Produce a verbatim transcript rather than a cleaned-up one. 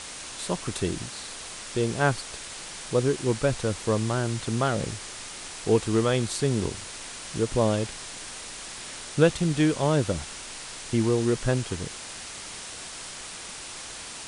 Socrates, being asked whether it were better for a man to marry or to remain single, replied, "Let him do either, he will repent of it."